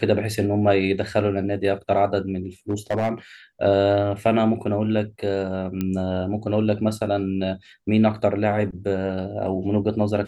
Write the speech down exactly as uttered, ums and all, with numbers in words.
كده بحيث ان هم يدخلوا للنادي اكتر عدد من الفلوس طبعا. آه، فانا ممكن اقول لك آه، ممكن اقول لك مثلا مين اكتر لاعب، آه، او من وجهة نظرك